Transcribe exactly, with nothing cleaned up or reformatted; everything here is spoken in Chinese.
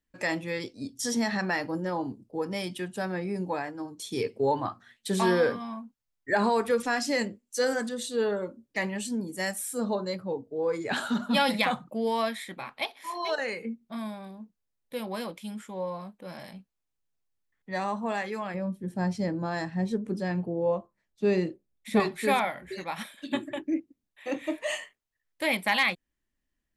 感觉以之前还买过那种国内就专门运过来那种铁锅嘛，就是，哦，然后就发现真的就是感觉是你在伺候那口锅一样。要养锅是吧？哎哎，对，嗯，对，我有听说，对，然后后来用来用去发现，妈呀，还是不粘锅，所以所以省事最近儿是吧？对，咱俩